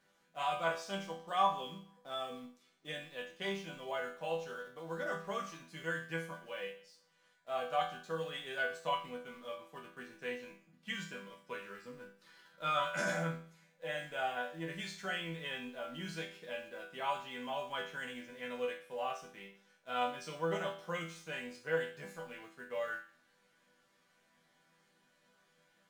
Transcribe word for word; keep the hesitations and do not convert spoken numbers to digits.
uh, about a central problem um, in education and the wider culture, but we're going to approach it in two very different ways. Uh, Doctor Turley, I was talking with him uh, before the presentation, accused him of plagiarism, and, uh, and uh, you know, he's trained in uh, music and uh, theology, and all of my training is in analytic philosophy, um, and so we're going to approach things very differently with regard